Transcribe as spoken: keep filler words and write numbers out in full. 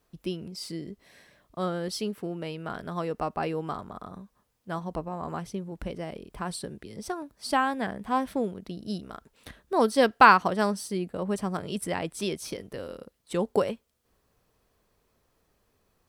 一定是呃幸福美满，然后有爸爸有妈妈，然后爸爸妈妈幸福陪在他身边。像沙男他父母离异嘛，那我记得爸好像是一个会常常一直来借钱的酒鬼，